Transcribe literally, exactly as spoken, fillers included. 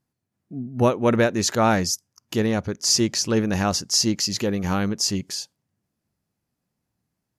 what what about this guy? He's getting up at six, leaving the house at six. He's getting home at six.